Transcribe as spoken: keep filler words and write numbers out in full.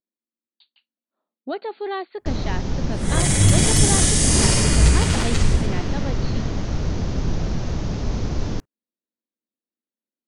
Wata fura suka sha suka kasa wata fura suka sha suka kasa aiki suna ta bacci.